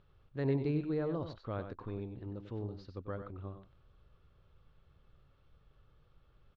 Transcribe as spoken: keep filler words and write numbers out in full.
Then indeed we are lost, cried the Queen in the fullness of a broken heart.